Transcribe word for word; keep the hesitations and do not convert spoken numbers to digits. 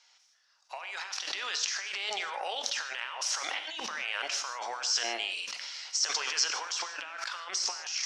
All you have to do is trade in your old turnout from any brand for a horse in need. Simply visit horseware dot com slash